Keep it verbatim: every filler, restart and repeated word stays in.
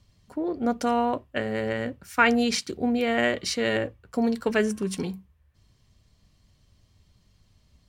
no to e, fajnie, jeśli umie się komunikować z ludźmi.